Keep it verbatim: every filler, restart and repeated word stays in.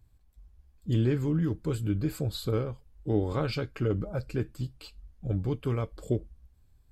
Il évolue au poste de défenseur au Raja Club Athletic en Botola Pro.